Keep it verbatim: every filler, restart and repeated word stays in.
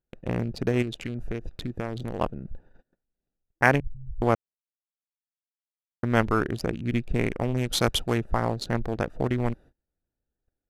and today is June fifth, two thousand eleven. Adding to what remember is that U D K only accepts WAV files sampled at forty-one